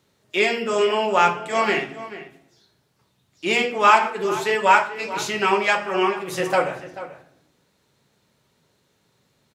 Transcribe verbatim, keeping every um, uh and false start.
इन दोनों वाक्यों में एक वाक्य दूसरे वाक्य के किसी नाउन या प्रोनाउन की विशेषता उठाए।